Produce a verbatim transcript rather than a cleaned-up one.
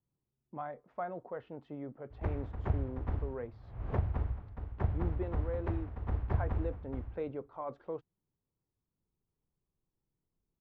My final question to you pertains to the race. You've been really tight-lipped and you've played your cards close